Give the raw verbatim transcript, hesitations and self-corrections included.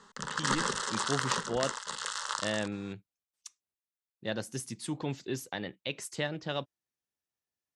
im Profisport, ähm, ja, dass das die Zukunft ist, einen externen Therapeuten